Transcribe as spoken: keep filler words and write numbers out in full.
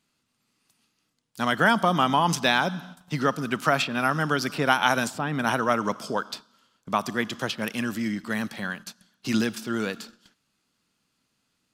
Now, my grandpa, my mom's dad, he grew up in the Depression, and I remember as a kid, I had an assignment. I had to write a report about the Great Depression. I got to interview your grandparent. He lived through it.